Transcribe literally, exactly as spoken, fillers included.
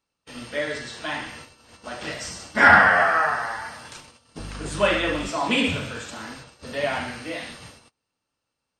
And he bares his fang like this. This is what he did when he saw me for the first time, the day I moved in.